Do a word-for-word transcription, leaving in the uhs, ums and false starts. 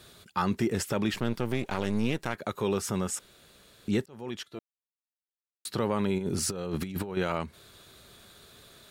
anti-establishmentový, ale nie tak ako el es en es. Je to volič, ktorý je frustrovaný z vývoja